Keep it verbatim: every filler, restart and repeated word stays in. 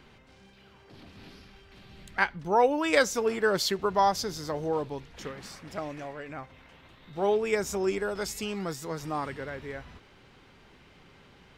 Uh, Broly as the leader of Super Bosses is a horrible choice. I'm telling y'all right now. Broly as the leader of this team was, was not a good idea.